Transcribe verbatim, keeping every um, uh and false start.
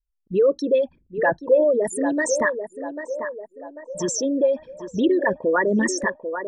病気で学校を休みました。地震でビルが壊れました。